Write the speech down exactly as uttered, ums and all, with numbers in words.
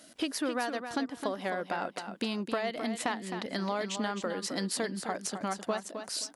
Pigs were rather plentiful hereabout, being bred and fattened in large numbers in certain parts of North Wessex.